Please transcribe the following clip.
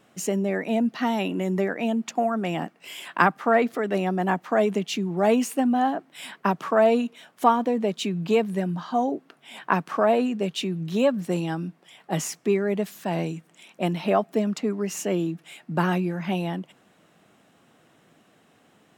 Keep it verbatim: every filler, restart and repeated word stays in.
and they're in pain and they're in torment. I pray for them, and I pray that you raise them up. I pray, Father, that you give them hope. I pray that you give them a spirit of faith and help them to receive by your hand.